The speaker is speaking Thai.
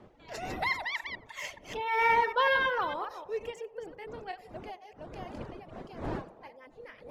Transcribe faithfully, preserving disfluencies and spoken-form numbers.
แกบ้าเหรออุ้ยแกฉันตื่นเต้นจังเลยแล้วแกแล้วแกคิดได้ยังไงว่าแกจะแต่งงานที่ไหน